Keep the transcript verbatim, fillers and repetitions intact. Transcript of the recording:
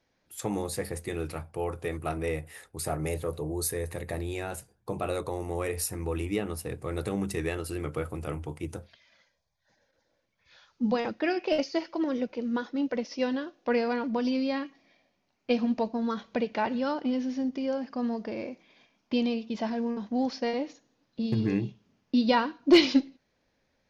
cómo se gestiona el transporte en plan de usar metro, autobuses, cercanías, comparado con cómo eres en Bolivia, no sé, pues no tengo mucha idea, no sé si me puedes contar un poquito. Bueno, creo que eso es como lo que más me impresiona, porque bueno, Bolivia es un poco más precario en ese sentido, es como que tiene quizás algunos buses Ujú. y, y ya.